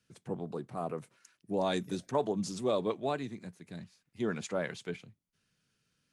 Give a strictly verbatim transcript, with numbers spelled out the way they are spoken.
it's probably part of why there's problems as well. But why do you think that's the case here in Australia, especially?